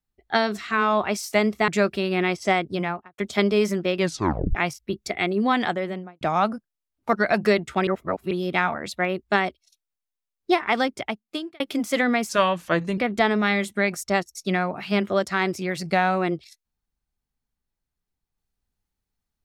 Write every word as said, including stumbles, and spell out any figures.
of how I spent that joking. And I said, you know, after ten days in Vegas, I speak to anyone other than my dog for a good twenty or forty-eight hours, right? But yeah, I like to, I think I consider myself, I think I've done a Myers-Briggs test, you know, a handful of times years ago. And